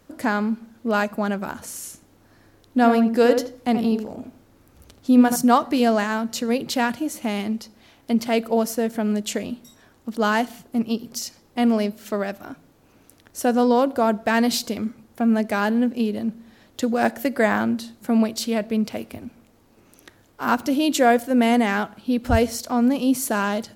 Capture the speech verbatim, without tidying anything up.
become like one of us, knowing good and evil. He must not be allowed to reach out his hand and take also from the tree of life and eat and live forever. So the Lord God banished him from the Garden of Eden to work the ground from which he had been taken. After he drove the man out, he placed on the east side